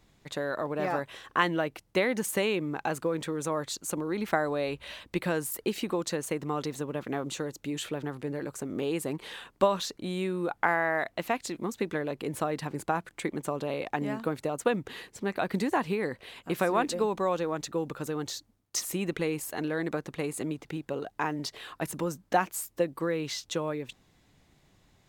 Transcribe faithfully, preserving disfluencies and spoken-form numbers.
or whatever, yeah. and like they're the same as going to a resort somewhere really far away, because if you go to, say, the Maldives or whatever, now I'm sure it's beautiful, I've never been there, it looks amazing, but you are effective, most people are like inside having spa treatments all day and yeah. going for the odd swim, so I'm like, I can do that here. Absolutely. If I want to go abroad, I want to go because I want to see the place and learn about the place and meet the people, and I suppose that's the great joy of